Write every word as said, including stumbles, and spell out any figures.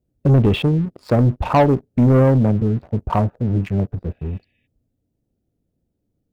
In addition, some Politburo members hold powerful regional positions.